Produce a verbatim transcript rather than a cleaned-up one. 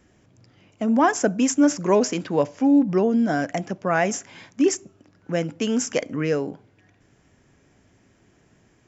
And once a business grows into a full-blown uh, enterprise, this when things get real.